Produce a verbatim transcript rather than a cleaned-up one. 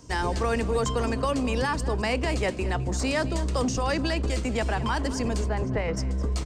Ο πρώην Υπουργός Οικονομικών μιλά στο Μέγκα για την απουσία του, τον Σόιμπλε και τη διαπραγμάτευση με τους δανειστές.